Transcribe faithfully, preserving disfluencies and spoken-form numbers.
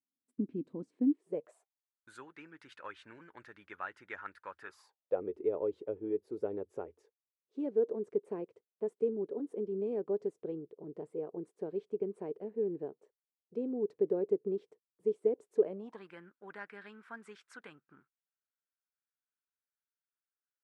Petrus fünf sechs. So demütigt euch nun unter die gewaltige Hand Gottes, damit er euch erhöhe zu seiner Zeit. Hier wird uns gezeigt, dass Demut uns in die Nähe Gottes bringt und dass er uns zur richtigen Zeit erhöhen wird. Demut bedeutet nicht, sich selbst zu erniedrigen oder gering von sich zu denken.